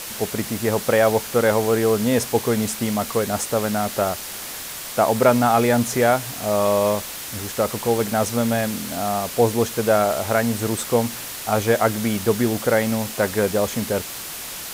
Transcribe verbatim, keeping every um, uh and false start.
popri tých jeho prejavoch, ktoré hovoril, nie je spokojný s tým, ako je nastavená tá, tá obranná aliancia, uh, už to akokoľvek nazveme, uh, pozdĺž teda hraníc s Ruskom, a že ak by dobil Ukrajinu, tak ďalším ter-